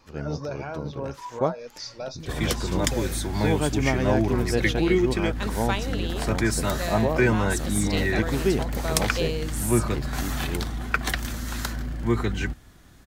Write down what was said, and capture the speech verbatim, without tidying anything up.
Vraiment pour le don de la foi. Фишка находится в моем случае на уровне прикуривателя. Соответственно, антенна и выход. Выход джи пи эс.